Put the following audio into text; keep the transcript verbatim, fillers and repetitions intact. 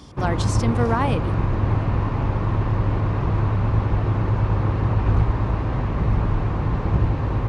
Largest in variety.